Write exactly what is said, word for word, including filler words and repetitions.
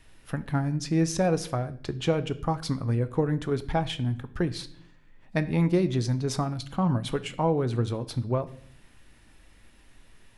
Different kinds he is satisfied to judge approximately according to his passion and caprice, and he engages in dishonest commerce, which always results in wealth.